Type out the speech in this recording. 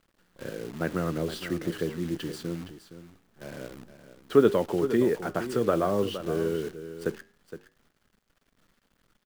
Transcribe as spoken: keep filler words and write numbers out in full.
euh, Nightmare on Elm Street, les Freddy, les Jason. Euh, toi, de ton côté, à partir de l'âge de cette